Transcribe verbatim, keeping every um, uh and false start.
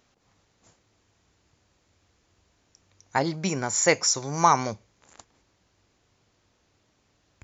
альбина секс в маму